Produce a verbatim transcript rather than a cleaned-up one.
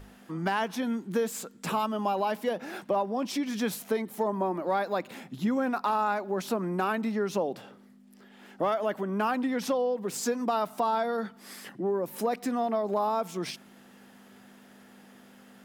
Imagine this time in my life yet, but I want you to just think for a moment, right? Like you and I were some ninety years old, right? Like we're ninety years old, we're sitting by a fire, we're reflecting on our lives, we're